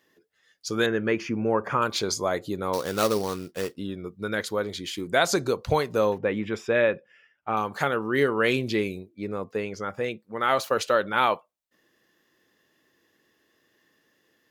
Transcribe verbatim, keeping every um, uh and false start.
So then it makes you more conscious, like, you know, another one, you know, the next weddings you shoot. That's a good point, though, that you just said, um, kind of rearranging, you know, things. And I think when I was first starting out,